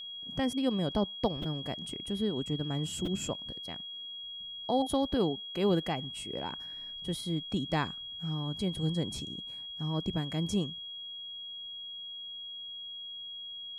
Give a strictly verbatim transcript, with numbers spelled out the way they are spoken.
但是又没有到冻那种感觉，就是我觉得蛮舒爽的这样。欧洲对我给我的感觉啦，就是地大，然后建筑很整齐，然后地板干净，